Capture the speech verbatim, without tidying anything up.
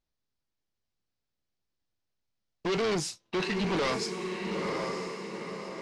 ¿Tú eres, tú a qué equipo le vas?